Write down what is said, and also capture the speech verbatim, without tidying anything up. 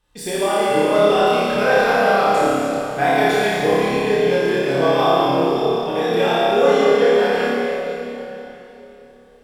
સેવાની ગુણવત્તાની ખરેખર નકામી. પેકેજને ખોટી રીતે નિયંત્રિત કરવામાં આવ્યું હતું અને ત્યાં કોઈ યોગ્ય ટ્રેકિંગ